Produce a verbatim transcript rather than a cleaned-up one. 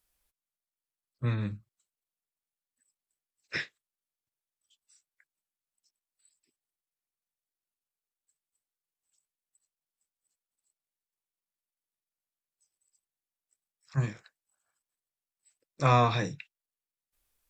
うん。はい。ああ、はい。